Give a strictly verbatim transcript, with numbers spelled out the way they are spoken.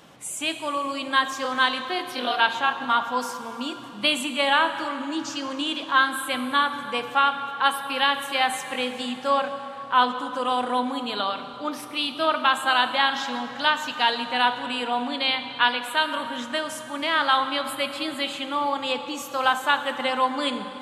Secolului naționalităților, așa cum a fost numit, dezideratul micii uniri a însemnat, de fapt, aspirația spre viitor al tuturor românilor. Un scriitor basarabean și un clasic al literaturii române, Alexandru Hâșdeu, spunea la o mie opt sute cincizeci și nouă în epistola sa către români: